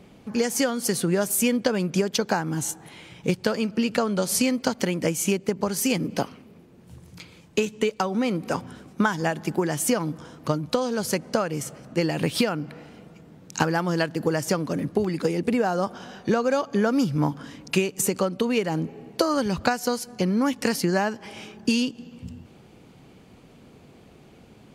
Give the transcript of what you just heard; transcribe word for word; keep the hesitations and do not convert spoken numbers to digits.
La ampliación se subió a ciento veintiocho camas. Esto implica un doscientos treinta y siete por ciento. Este aumento, más la articulación con todos los sectores de la región, hablamos de la articulación con el público y el privado, logró lo mismo, que se contuvieran todos los casos en nuestra ciudad y